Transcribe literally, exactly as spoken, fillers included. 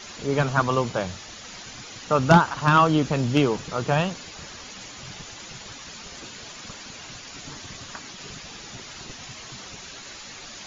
You can have a look there. So that how you can view, okay?